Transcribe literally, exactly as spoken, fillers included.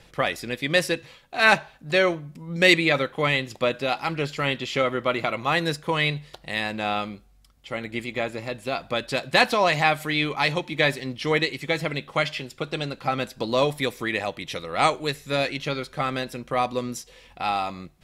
price. And if you miss it, uh, there may be other coins, but uh, I'm just trying to show everybody how to mine this coin and um, trying to give you guys a heads up. But uh, that's all I have for you. I hope you guys enjoyed it. If you guys have any questions, put them in the comments below. Feel free to help each other out with uh, each other's comments and problems. Um,